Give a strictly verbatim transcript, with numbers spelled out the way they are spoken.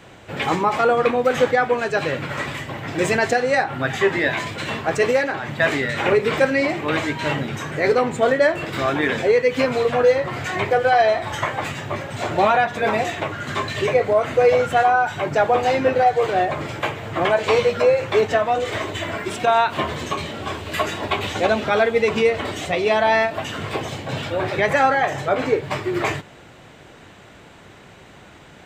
अम्मा कल ऑटोमोबाइल पे क्या बोलना चाहते हैं? मशीन अच्छा दिया? अच्छे दिया। अच्छा दिया ना? अच्छा दिया है। कोई दिक्कत नहीं है? कोई दिक्कत नहीं, एकदम सॉलिड है। सॉलिड है। ये देखिए मुड़मुड़े निकल रहा है महाराष्ट्र में, ठीक है। बहुत कोई सारा चावल नहीं मिल रहा है बोल रहा है, मगर ये देखिए ये चावल इसका एकदम कलर भी देखिए सही आ रहा है। तो कैसा हो रहा है भाभी जी?